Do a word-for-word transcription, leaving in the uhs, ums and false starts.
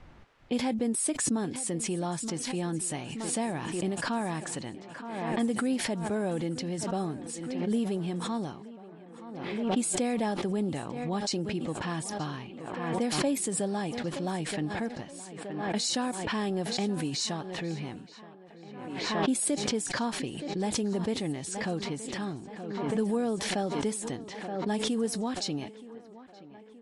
It had been six months since he lost his fiancée, Sarah, in a car accident, and the grief had burrowed into his bones, leaving him hollow. He stared out the window, watching people pass by, their faces alight with life and purpose. A sharp pang of envy shot through him. He sipped his coffee, letting the bitterness coat his tongue. The world felt distant, like he was watching it